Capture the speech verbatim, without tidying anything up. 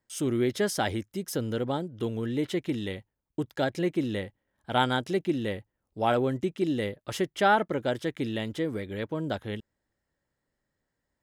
सुरवेच्या साहित्यीक संदर्भांत दोंगुल्लेचे किल्ले, उदकांतले किल्ले, रानांतले किल्ले, वाळवंटी किल्ले अशे चार प्रकारच्या किल्ल्यांचें वेगळेपण दाखयलां.